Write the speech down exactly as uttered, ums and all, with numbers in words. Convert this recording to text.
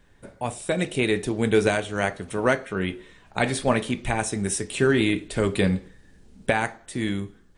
authenticated to Windows Azure Active Directory. I just want to keep passing the security token back to